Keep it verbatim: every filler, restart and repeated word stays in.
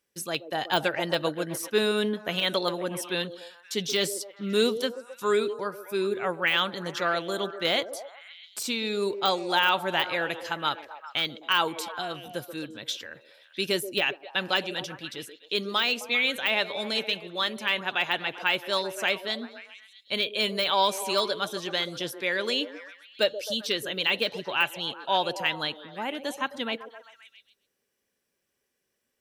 like the other end of a wooden spoon, the handle of a wooden spoon, to just move the fruit or food around in the jar a little bit to allow for that air to come up and out of the food mixture. Because, yeah, I'm glad you mentioned peaches. In my experience, I have only, I think, one time have I had my pie fill siphon, and it, and they all sealed. It must have been just barely. But peaches, I mean, I get people ask me all the time, like, why did this happen to my